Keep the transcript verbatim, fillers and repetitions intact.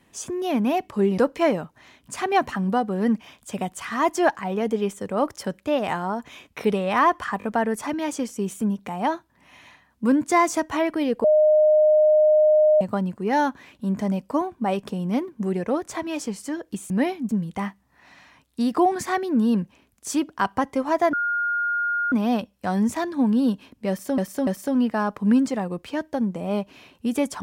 신예은의 볼륨 높여요. 참여 방법은 제가 자주 알려드릴수록 좋대요. 그래야 바로바로 참여하실 수 있으니까요. 문자 샵 팔구일공 백 원이고요. 인터넷 콩, 마이케이는 무료로 참여하실 수 있음을 듭니다. 이공삼이 님, 집 아파트 화단에 연산홍이 몇 송, 몇 송, 몇 송이가 봄인 줄 알고 피었던데 이제 정